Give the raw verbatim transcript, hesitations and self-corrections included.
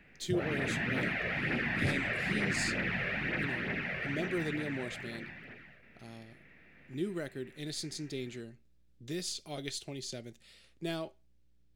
to Horace Grant, and he's, you know, a member of the Neil Morse Band. Uh, new record, Innocence in Danger, this August twenty-seventh. Now,